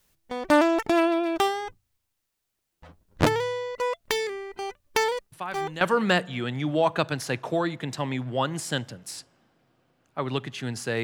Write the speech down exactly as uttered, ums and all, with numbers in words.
If I've never met you and you walk up and say, Corey, you can tell me one sentence, I would look at you and say,